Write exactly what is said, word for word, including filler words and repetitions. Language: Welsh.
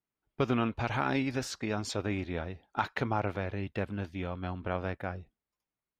Byddwn yn parhau i ddysgu ansoddeiriau ac ymarfer eu defnyddio mewn brawddegau